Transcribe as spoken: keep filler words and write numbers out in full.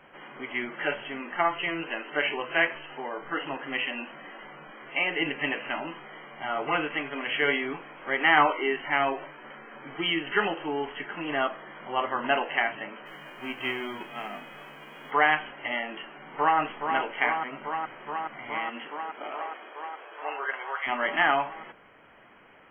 We do custom costumes and special effects for personal commissions and independent films. Uh, one of the things I'm going to show you right now is how we use Dremel tools to clean up a lot of our metal castings. We do um, brass and bronze metal casting, and uh, one we're going to be working on right now